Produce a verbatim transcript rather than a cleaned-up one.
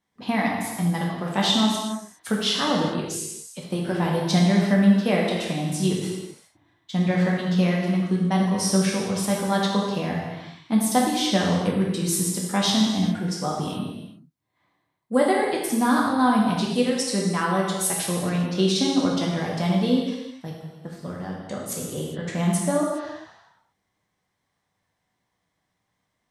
parents, and medical professionals for child abuse if they provided gender-affirming care to trans youth. Gender-affirming care can include medical, social, or psychological care, and studies show it reduces depression and improves well-being. Whether it's not allowing educators to acknowledge sexual orientation or gender identity, like the Florida Don't Say Gay or Trans bill,